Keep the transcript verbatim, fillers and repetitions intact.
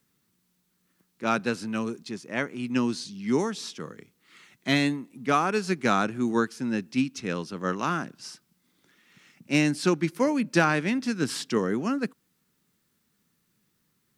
God doesn't know just, he knows your story. And God is a God who works in the details of our lives. And so before we dive into the story, one of the